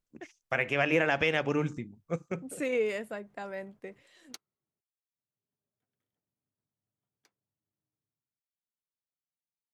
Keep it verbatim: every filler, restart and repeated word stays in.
Para que valiera la pena por último. Sí, exactamente.